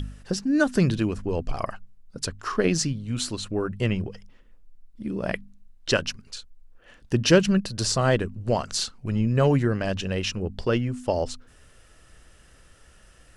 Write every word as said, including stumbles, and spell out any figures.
has nothing to do with willpower. That's a crazy, useless word anyway. You lack judgment. The judgment to decide at once when you know your imagination will play you false